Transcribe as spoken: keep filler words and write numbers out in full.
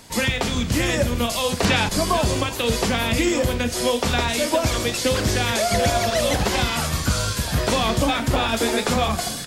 Brand new jazz yeah. on the old shot. Come on. My throat dry. Yeah. Even when I smoke light. I'm in show shine. Grab a low shot. Bar, five, five in the car.